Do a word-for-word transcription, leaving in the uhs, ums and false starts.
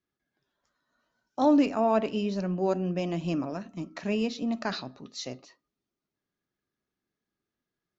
Al dy âlde izeren buorren binne himmele en kreas yn 'e kachelpoed set.